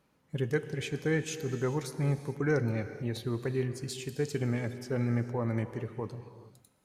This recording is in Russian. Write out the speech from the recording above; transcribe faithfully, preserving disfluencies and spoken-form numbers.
Редактор считает, что договор станет популярнее, если вы поделитесь с читателями официальными планами перехода.